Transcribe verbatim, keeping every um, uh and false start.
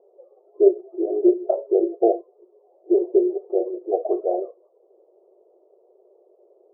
se extiende hacia el O desde el mismo collado.